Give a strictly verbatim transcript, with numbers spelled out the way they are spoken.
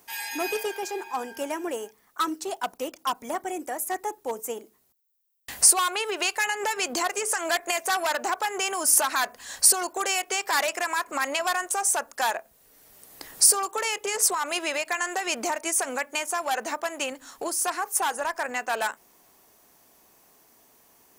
Notification on केल्यामुळे आमचे update आपल्यापर्यंत सतत पोहोचेल। स्वामी विवेकानंद विद्यार्थी संघटनेचा वर्धापन दिन उत्साहात। सुळकुडे येथे कार्यक्रमात मान्यवरांचा सत्कार। सुळकुडे येथील स्वामी विवेकानंद विद्यार्थी संघटनेचा वर्धापन दिन उत्साहात साजरा करण्यात आला।